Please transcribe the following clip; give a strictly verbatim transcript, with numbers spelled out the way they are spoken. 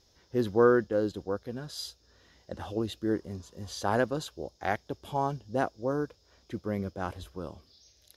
His word does the work in us, and the Holy Spirit in, inside of us will act upon that word to bring about his will.